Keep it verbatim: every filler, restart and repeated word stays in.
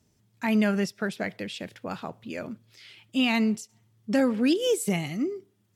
I know this perspective shift will help you. And the reason